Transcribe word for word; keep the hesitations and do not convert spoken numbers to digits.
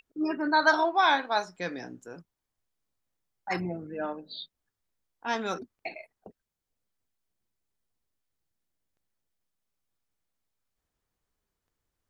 tinha tentado a roubar, basicamente. Ai meu Deus. Ai meu Deus.